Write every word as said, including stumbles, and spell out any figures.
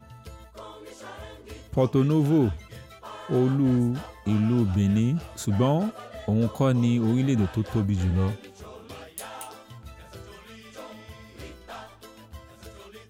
Porto Novo olú ìlú Benin ṣùgbọ́n òun kọ́ ni orílẹ̀-èdè tó tóbi jùlọ.